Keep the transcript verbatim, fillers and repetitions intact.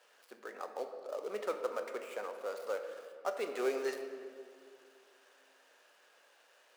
to bring up. Oh, uh, let me talk about my Twitch channel first. So I've been doing this